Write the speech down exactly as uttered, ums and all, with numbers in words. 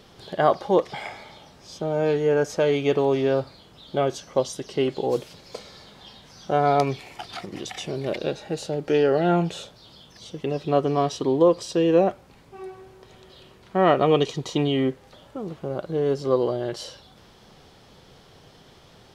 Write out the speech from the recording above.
output. So yeah, that's how you get all your notes across the keyboard. Um, let me just turn that S O B around so you can have another nice little look. See that? Alright, I'm going to continue. Oh, look at that, there's a little ant.